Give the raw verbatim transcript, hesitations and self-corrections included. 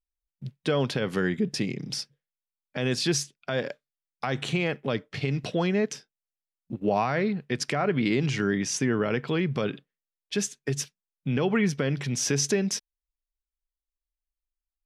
don't have very good teams. And it's just, I, I can't like pinpoint it. Why? It's got to be injuries theoretically, but just it's nobody's been consistent.